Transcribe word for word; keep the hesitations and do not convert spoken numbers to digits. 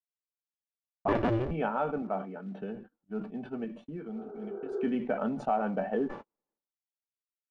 Bei der linearen Variante wird intermittierend eine festgelegte Anzahl an Behältern